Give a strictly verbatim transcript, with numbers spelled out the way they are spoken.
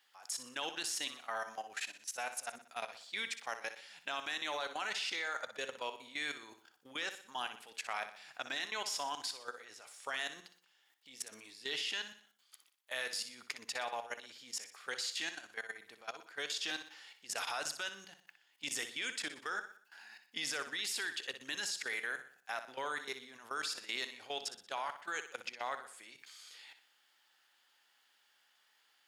It's noticing our emotions. That's a, a huge part of it. Now, Emmanuel, I want to share a bit about you with Mindful Tribe. Emmanuel Songsour is a friend. He's a musician. As you can tell already, he's a Christian, a very devout Christian. He's a husband. He's a YouTuber. He's a research administrator at Laurier University, and he holds a doctorate of geography.